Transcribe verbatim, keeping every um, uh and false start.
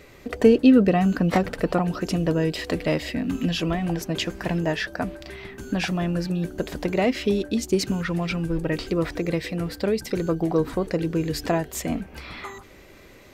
И выбираем контакт, которому мы хотим добавить фотографию. Нажимаем на значок карандашика. Нажимаем «Изменить под фотографией», и здесь мы уже можем выбрать либо фотографии на устройстве, либо Google Фото, либо иллюстрации.